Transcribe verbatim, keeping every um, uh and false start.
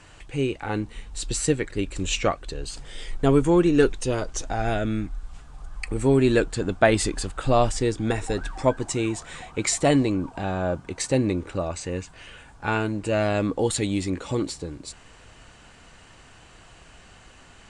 and specifically constructors. Now we've already looked at um, we've already looked at the basics of classes, methods, properties, extending uh, extending classes, and um, also using constants.